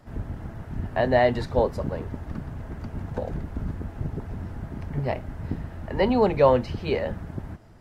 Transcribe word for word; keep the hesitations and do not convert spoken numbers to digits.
and then just call it something full. Okay, and then you want to go into here